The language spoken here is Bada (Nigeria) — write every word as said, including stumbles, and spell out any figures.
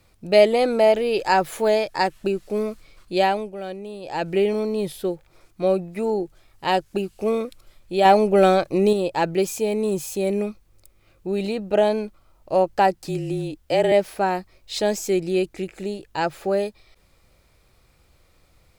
Belem meri afue akpiku yanggulan ni ablenu ni so moju akpiku yanggulan ni ablesieni sienu wili bran okakili erefa chancelier krikri afue